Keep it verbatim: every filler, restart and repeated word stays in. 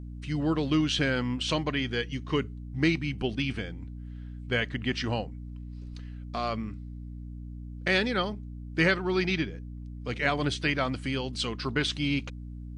if you were to lose him, somebody that you could maybe believe in that could get you home. Um, and, you know, they haven't really needed it. Like, Allen has stayed on the field, so Trubisky